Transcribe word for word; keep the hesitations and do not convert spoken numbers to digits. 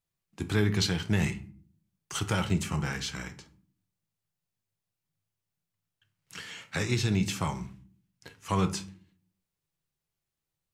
De prediker zegt nee, het getuigt niet van wijsheid. Hij is er niet van, van het